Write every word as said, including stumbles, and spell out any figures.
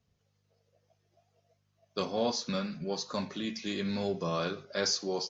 The horseman was completely immobile, as was